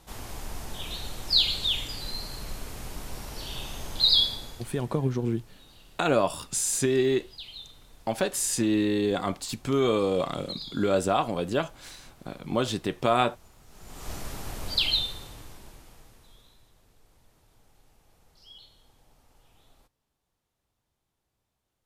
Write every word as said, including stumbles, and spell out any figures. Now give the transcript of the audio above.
On fait encore aujourd'hui. Alors, c'est... En fait, c'est un petit peu euh, le hasard, on va dire. Euh, moi, j'étais pas...